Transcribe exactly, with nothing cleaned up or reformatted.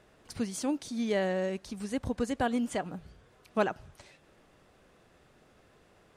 exposition qui, euh, qui vous est proposée par l'INSERM. Voilà.